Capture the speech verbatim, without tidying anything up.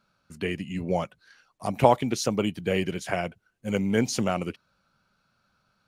day that you want. I'm talking to somebody today that has had an immense amount of the